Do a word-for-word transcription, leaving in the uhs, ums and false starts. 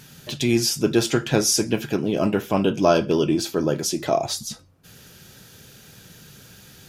The district has significantly underfunded liabilities for legacy costs.